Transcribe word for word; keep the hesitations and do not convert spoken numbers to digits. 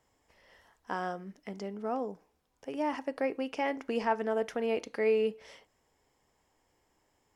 um, and enroll. But yeah, have a great weekend. We have another twenty-eight degree